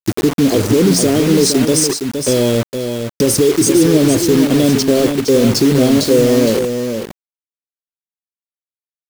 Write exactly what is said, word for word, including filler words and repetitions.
gucken, auch wenn ich sagen muss, und das, äh, das ist irgendwann mal für einen anderen Talk äh, ein Thema, äh,